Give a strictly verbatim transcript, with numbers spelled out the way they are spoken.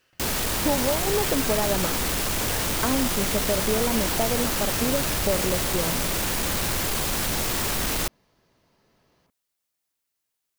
Jugó una temporada más, aunque se perdió la mitad de los partidos por lesiones.